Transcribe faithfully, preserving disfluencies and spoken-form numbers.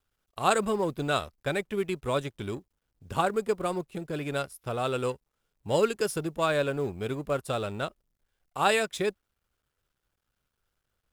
ఆరంభమవుతున్న connectivity ప్రాజెక్టులు ధార్మిక ప్రాముఖ్యం కలిగిన స్థలాలలో మౌలిక సదుపాయాలను మెరుగుపరచాలన్న ఆయా క్షేత్ర